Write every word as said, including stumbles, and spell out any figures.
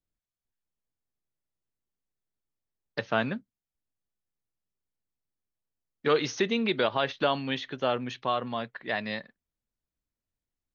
Efendim? Yo, istediğin gibi haşlanmış, kızarmış parmak yani.